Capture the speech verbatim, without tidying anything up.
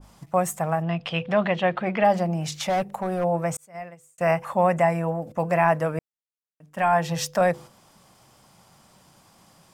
postala neki događaj koji građani iščekuju, vesele se, hodaju po gradovi, traže što je